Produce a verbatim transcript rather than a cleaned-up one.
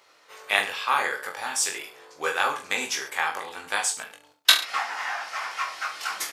and higher capacity without major capital investment.